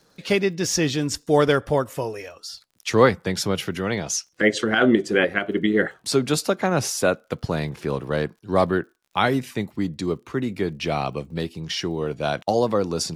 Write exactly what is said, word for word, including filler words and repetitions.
Educated decisions for their portfolios. Troy, thanks so much for joining us. Thanks for having me today. Happy to be here. So just to kind of set the playing field, right? Robert, I think we do a pretty good job of making sure that all of our listeners